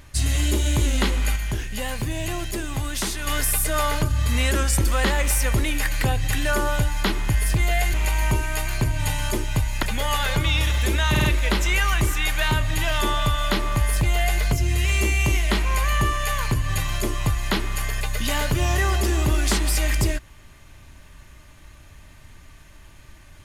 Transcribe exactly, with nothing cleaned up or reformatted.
Я верю, ты вышел сон. Не растворяйся в них, как лед. Цвет. Мой мир, ты находила себя в нем. Цвети. Я верю, ты выше всех тех.